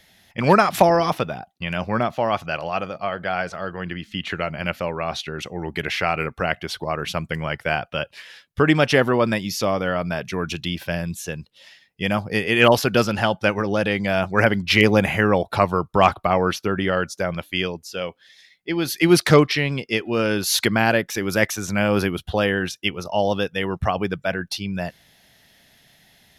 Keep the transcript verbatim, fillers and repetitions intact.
And we're not far off of that. You know, we're not far off of that. A lot of the, our guys are going to be featured on N F L rosters, or will get a shot at a practice squad or something like that. But pretty much everyone that you saw there on that Georgia defense. And, you know, it, it also doesn't help that we're letting, uh, we're having Jalen Harrell cover Brock Bowers thirty yards down the field. So it was, it was coaching. It was schematics. It was X's and O's. It was players. It was all of it. They were probably the better team that